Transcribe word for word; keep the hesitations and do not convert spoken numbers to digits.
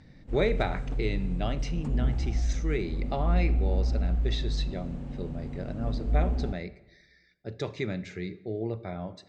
Way back in nineteen ninety-three, I was an ambitious young filmmaker and I was about to make a documentary all about